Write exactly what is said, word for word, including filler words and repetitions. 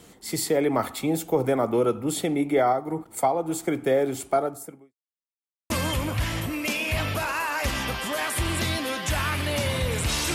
Ciciele Martins, coordenadora do CEMIG Agro, fala dos critérios para a distribuição.